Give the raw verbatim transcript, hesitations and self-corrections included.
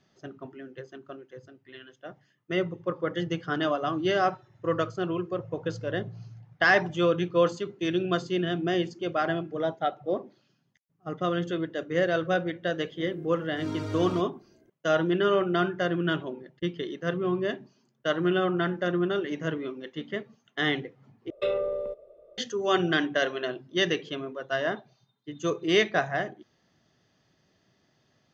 Complementation, कन्वर्टेशन, clean staff. मैं properties दिखाने वाला हूँ। ये आप प्रोडक्शन रूल पर फोकस करें। टाइप जो रिकर्सिव ट्यूरिंग मशीन है, मैं इसके बारे में बोला था आपको, alpha one beta. Where alpha beta देखिए बोल रहे हैं कि दोनों टर्मिनल और नॉन टर्मिनल होंगे, ठीक है, इधर भी होंगे टर्मिनल और नॉन टर्मिनल, इधर भी होंगे, ठीक है। एंड वन नॉन टर्मिनल, ये देखिए मैं बताया कि जो ए का है